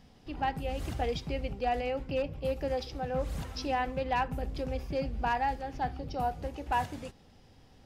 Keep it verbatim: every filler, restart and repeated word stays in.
की बात यह है कि परिष्ठित विद्यालयों के एक दशमलव छियानवे लाख बच्चों में सिर्फ बारह हजार सात सौ चौहत्तर के पास ही